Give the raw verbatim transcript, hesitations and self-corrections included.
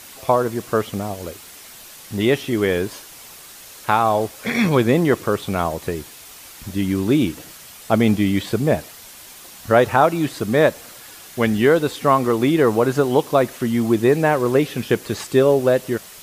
part of your personality. The issue is how within your personality do you lead? I mean, do you submit? Right? How do you submit when you're the stronger leader? What does it look like for you within that relationship to still let your